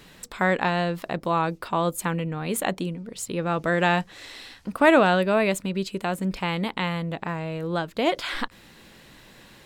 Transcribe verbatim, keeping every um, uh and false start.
part of a blog called Sound and Noise at the University of Alberta quite a while ago, I guess maybe two thousand ten, and I loved it.